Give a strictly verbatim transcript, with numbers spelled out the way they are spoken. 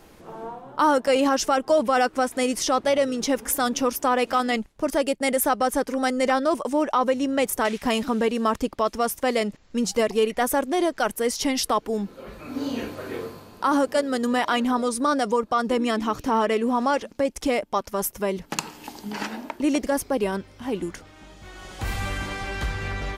Ա Հ Կ-ի հաշվարկով վարակվածներից շատերը մինչև քսանչորս տարեկան են։ Փորձագետները սա բացատրում են նրանով, որ ավելի մեծ տարիքային խմբերի մարդիկ պատվաստվել են, մինչդեռ երիտասարդները կարծես չեն շտապում։ Ա Հ Կ-ն մնում է այն համոզմանը, որ պանդեմիան հաղթահարելու համար պետք է պատվաստվել։ Լիլիթ Գասպարյան, Հայլուր։